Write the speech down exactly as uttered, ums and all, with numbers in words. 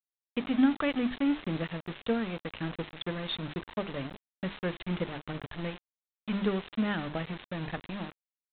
It did not greatly please him to have the story of the Countess's relations with Quadling, as first hinted at by the police, endorsed now by his friend Papillon.